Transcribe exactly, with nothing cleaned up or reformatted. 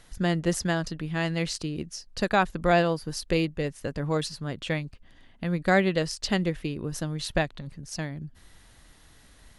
The men dismounted behind their steeds, took off the bridles with spade bits that their horses might drink, and regarded us tenderfeet with some respect and concern.